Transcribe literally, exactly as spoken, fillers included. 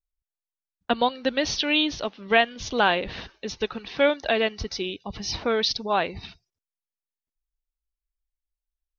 Among the mysteries of Wren's life is the confirmed identity of his first wife.